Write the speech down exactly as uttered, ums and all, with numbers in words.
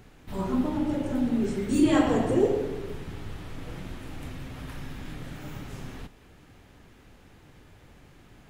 Orang-orang bertemu diri apa tu?